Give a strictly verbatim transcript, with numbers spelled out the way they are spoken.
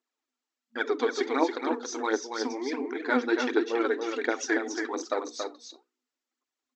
Это тот сигнал, который посылается всему миру при каждой очередной ратификации римского статуса.